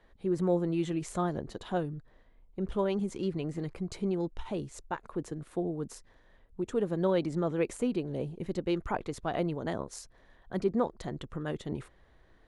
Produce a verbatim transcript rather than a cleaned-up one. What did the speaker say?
He was more than usually silent at home, employing his evenings in a continual pace backwards and forwards, which would have annoyed his mother exceedingly if it had been practised by anyone else, and did not tend to promote any.